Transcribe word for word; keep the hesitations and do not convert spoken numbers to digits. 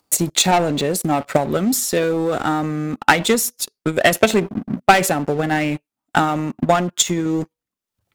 see challenges, not problems. So um, I just, especially by example, when I um, want to